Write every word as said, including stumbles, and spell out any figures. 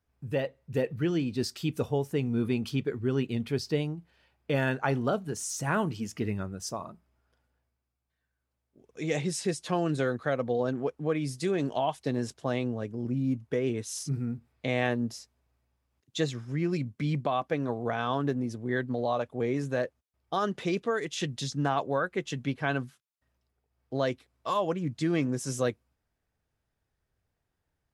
that that really just keep the whole thing moving, keep it really interesting. And I love the sound he's getting on the song. Yeah, his his tones are incredible, and what what he's doing often is playing like lead bass mm-hmm. and just really bebopping around in these weird melodic ways that on paper it should just not work. It should be kind of like, oh, what are you doing? This is like